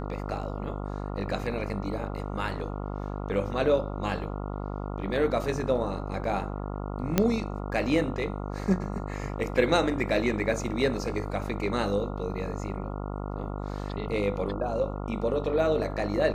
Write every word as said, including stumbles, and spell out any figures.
pescado, ¿no? El café en Argentina es malo, pero es malo, malo. Primero, el café se toma acá muy caliente, extremadamente caliente, casi hirviendo, o sea que es café quemado, podría decirlo, ¿no? Sí. Eh, por un lado, y por otro lado, la calidad del